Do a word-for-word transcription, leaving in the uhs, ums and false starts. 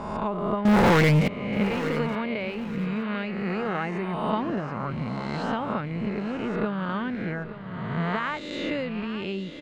Boring. Basically, one day, you might realize that your phone doesn't work anymore. Your cell phone. What is going on here? That should be a